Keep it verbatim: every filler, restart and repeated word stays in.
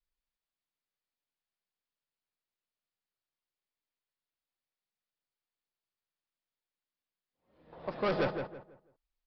Of course, sir.